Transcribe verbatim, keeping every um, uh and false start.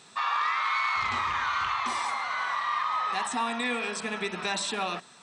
That's how I knew it was going to be the best show.